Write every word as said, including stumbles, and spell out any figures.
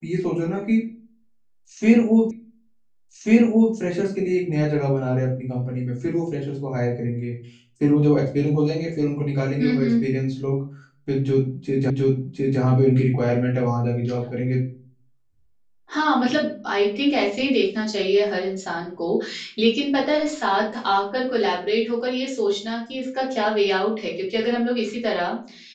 ये सोचो ना कि फिर वो फिर वो फ्रेशर्स के लिए एक नया जगह बना रहे हैं अपनी कंपनी में, फिर वो फ्रेशर्स को हायर करेंगे, फिर वो जब एक्सपीरियंस हो जाएंगे फिर उनको निकालेंगे, वो हम्म एक्सपीरियंस लोग फिर जो जो जो जो- जहाँ पे उनकी रिक्वायरमेंट है वहां जाके जॉब करेंगे। हाँ, मतलब आई थिंक ऐसे ही देखना चाहिए हर इंसान को। लेकिन पता है, साथ आकर कोलैबोरेट होकर ये सोचना कि इसका क्या वे आउट है, क्योंकि अगर हम लोग इसी तरह